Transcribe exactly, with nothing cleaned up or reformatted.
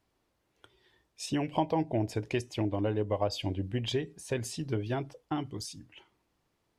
Si on prend en compte cette question dans l'élaboration du budget, celle-ci devient impossible.